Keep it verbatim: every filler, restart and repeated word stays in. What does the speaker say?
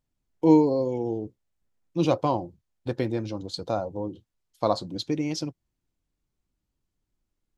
O, no Japão, dependendo de onde você está, eu vou falar sobre uma experiência.